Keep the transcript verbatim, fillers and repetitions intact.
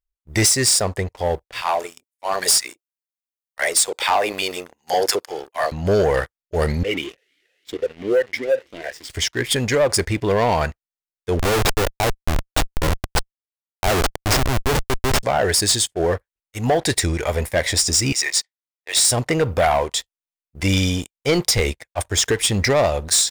This is something called polypharmacy, right? So poly meaning multiple or more or many. So the more drug classes, prescription drugs that people are on, the worse their this virus. This is for a multitude of infectious diseases. There's something about the intake of prescription drugs